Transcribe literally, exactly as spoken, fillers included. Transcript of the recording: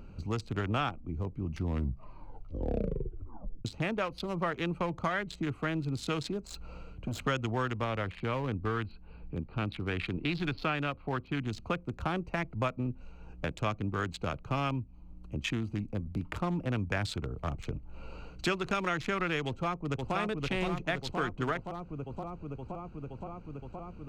is listed or not. We hope you'll join. Just hand out some of our info cards to your friends and associates to spread the word about our show and birds and conservation. Easy to sign up for, too. Just click the contact button at talkin birds dot com and choose the uh, Become an Ambassador option. Still to come on our show today, we'll talk with a climate change expert, direct